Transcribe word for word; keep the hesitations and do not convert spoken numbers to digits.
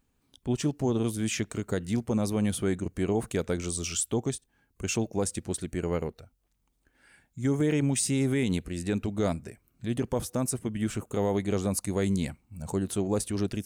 Получил прозвище «Крокодил» по названию своей группировки, а также за жестокость, пришел к власти после переворота. Йовери Мусевени, президент Уганды, лидер повстанцев, победивших в кровавой гражданской войне, находится у власти уже тридцать